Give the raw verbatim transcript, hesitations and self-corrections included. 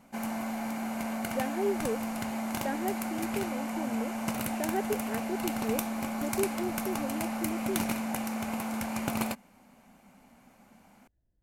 যাহাই হোক, তাহার চিন্তা নৈপুণ্য তাহাকে এতটুকু ক্ষতিগ্রস্ত হইয়াছিল কি?